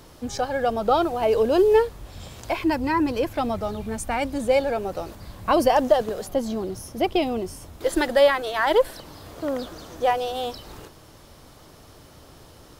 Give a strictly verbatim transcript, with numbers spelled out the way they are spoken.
شهر رمضان وهيقولوا لنا احنا بنعمل ايه في رمضان وبنستعد ازاي لرمضان. عاوزه ابدا بالاستاذ يونس. ازيك يا يونس؟ اسمك ده يعني ايه عارف؟ مم. يعني ايه؟